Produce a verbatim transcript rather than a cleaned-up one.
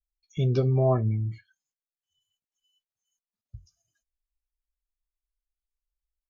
in the morning.